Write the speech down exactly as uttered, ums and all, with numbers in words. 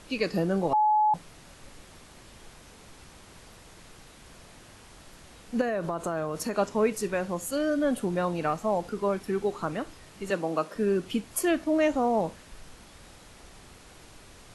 뛰게 되는 것 같아요. 네, 맞아요. 제가 저희 집에서 쓰는 조명이라서 그걸 들고 가면 이제 뭔가 그 빛을 통해서